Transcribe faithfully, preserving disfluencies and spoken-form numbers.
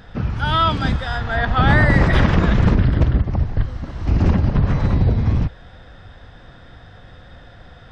Oh my god, my heart.